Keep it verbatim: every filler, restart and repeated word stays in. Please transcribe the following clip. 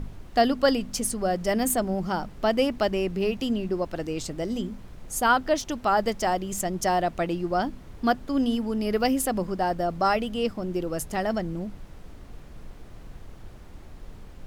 ತಲುಪಲಿಚ್ಛಿಸುವ ಜನಸಮೂಹ ಪದೇ ಪದೇ ಭೇಟಿ ನೀಡುವ ಪ್ರದೇಶದಲ್ಲಿ ಸಾಕಷ್ಟು ಪಾದಚಾರಿ ಸಂಚಾರ ಪಡೆಯುವ ಮತ್ತು ನೀವು ನಿರ್ವಹಿಸಬಹುದಾದ ಬಾಡಿಗೆ ಹೊಂದಿರುವ ಸ್ಥಳವನ್ನು